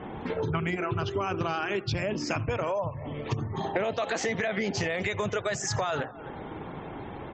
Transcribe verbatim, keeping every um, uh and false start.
non era una squadra eccelsa, però... Però tocca sempre a vincere, anche contro queste squadre.